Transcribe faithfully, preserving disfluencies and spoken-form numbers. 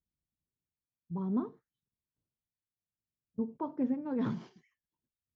만화? 욕밖에 생각이 안 나.